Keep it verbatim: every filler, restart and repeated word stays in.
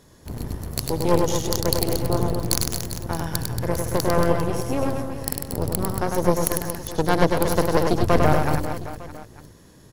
Судья вышел по телефону, рассказала и объяснила. Вот, но оказывается, что надо просто платить подарок.